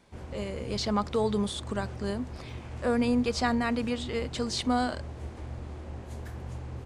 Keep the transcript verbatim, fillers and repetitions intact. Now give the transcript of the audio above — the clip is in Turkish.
e, yaşamakta olduğumuz kuraklığı. Örneğin geçenlerde bir e, çalışma